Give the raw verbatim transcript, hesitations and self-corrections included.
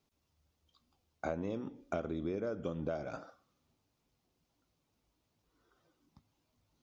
Anem a Ribera d'Ondara.